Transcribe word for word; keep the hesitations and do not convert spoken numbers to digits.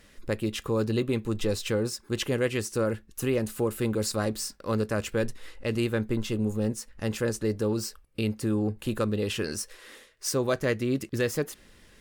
package called Lib Input Gestures, which can register three and four finger swipes on the touchpad and even pinching movements and translate those into key combinations. So what I did is I set